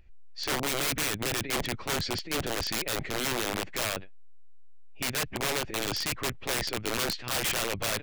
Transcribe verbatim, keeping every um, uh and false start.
so we may be admitted into closest intimacy and communion with God. He that dwelleth in the secret place of the Most High shall abide